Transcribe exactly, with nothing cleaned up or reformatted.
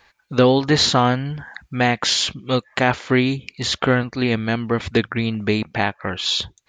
The oldest son, Max McCaffrey, is currently a member of the Green Bay Packers.